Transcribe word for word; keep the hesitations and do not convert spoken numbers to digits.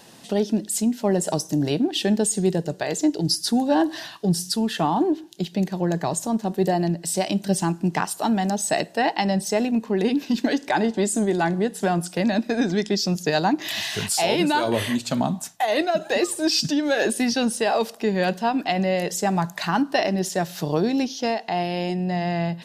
Sprechen Sinnvolles aus dem Leben. Schön, dass Sie wieder dabei sind, uns zuhören, uns zuschauen. Ich bin Carola Gauster und habe wieder einen sehr interessanten Gast an meiner Seite, einen sehr lieben Kollegen. Ich möchte gar nicht wissen, wie lange wir zwei uns kennen. Das ist wirklich schon sehr lang. Ich sagen, einer, aber nicht charmant. Einer, dessen Stimme Sie schon sehr oft gehört haben. Eine sehr markante, eine sehr fröhliche, eine